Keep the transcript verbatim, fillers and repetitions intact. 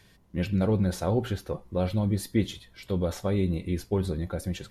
Международное сообщество должно обеспечить, чтобы освоение и использование космического